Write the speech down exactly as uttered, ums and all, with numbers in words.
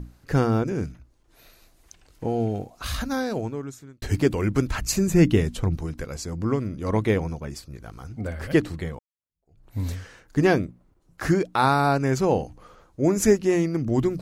칸은 어, 하나의 언어를 쓰는 되게 넓은 닫힌 세계처럼 보일 때가 있어요. 물론 여러 개의 언어가 있습니다만. 네. 크게 두 개요. 음. 그냥 그 안에서 온 세계에 있는 모든